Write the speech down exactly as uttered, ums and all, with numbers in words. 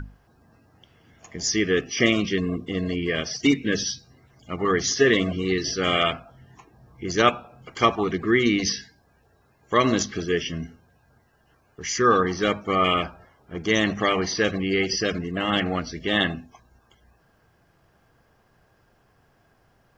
You can see the change in, in the uh, steepness of where he's sitting. He is uh, he's up a couple of degrees from this position for sure. He's up uh, again probably seventy-eight, seventy-nine once again.